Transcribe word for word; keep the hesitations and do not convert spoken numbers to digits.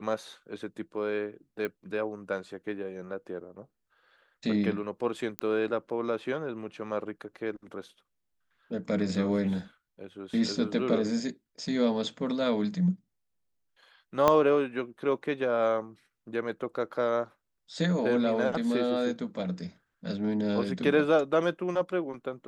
más ese tipo de, de, de abundancia que ya hay en la tierra, ¿no? Porque el Sí, uno por ciento de la población es mucho más rica que el resto. me parece Entonces, buena. eso es, eso ¿Listo? es ¿Te duro. parece si, si vamos por la última? No, bro, yo creo que ya, ya me toca acá Sí, o la terminar. Sí, sí, última de sí. tu parte. Hazme una O de si tu quieres, parte. da- dame tú una pregunta